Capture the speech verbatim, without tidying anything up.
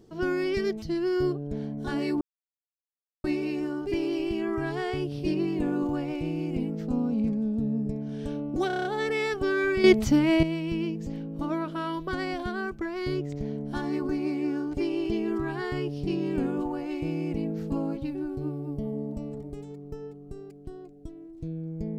For you too, I will be right here waiting for you. Whatever it takes, or how my heart breaks, I will be right here waiting for you.